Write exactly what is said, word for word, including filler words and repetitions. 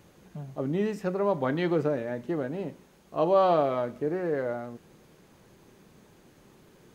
अब निजी क्षेत्रमा भनिएको छ यहाँ के भने अब के अरे